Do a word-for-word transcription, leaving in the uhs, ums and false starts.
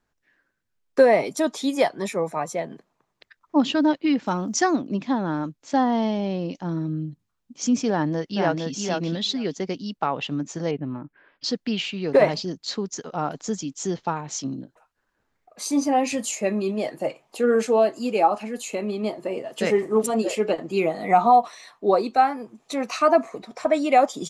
对，就体检的时候发现的。哦，说到预防，这样你看啊，在嗯新西兰的医疗体系，你们是有这个医保什么之类的吗？是必须有的，还对，是出自呃自己自发性的？新西兰是全民免费，就是说医疗它是全民免费的，就对，是如果你是本地人，然后我一般就是他的普通他的医疗体